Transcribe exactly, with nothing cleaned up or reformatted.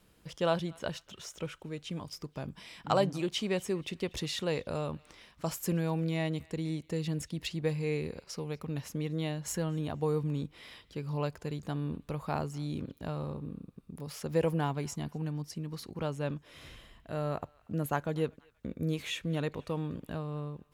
chtěla říct až tr- s trošku větším odstupem. Ale dílčí věci určitě přišly. Uh, fascinují mě některé ty ženský příběhy, jsou jako nesmírně silný a bojovný. Těch holek, který tam prochází, uh, se vyrovnávají s nějakou nemocí nebo s úrazem. Uh, a na základě nichž měli potom uh,